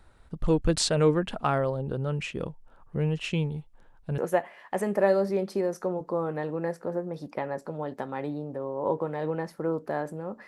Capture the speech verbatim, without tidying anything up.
The Pope had sent over to Ireland a nuncio, Rinuccini. O sea, hacen tragos bien chidos como con algunas cosas mexicanas como el tamarindo o con algunas frutas, ¿no?